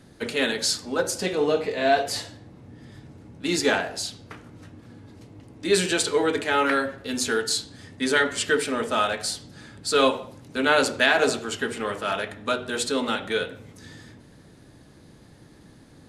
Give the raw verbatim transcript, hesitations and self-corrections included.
Mechanics. Let's take a look at these guys. These are just over-the-counter inserts. These aren't prescription orthotics. So they're not as bad as a prescription orthotic, but they're still not good.